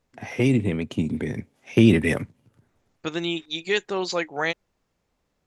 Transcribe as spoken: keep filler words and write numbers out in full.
I hated him in Kingpin. Hated him. But then you, you get those like random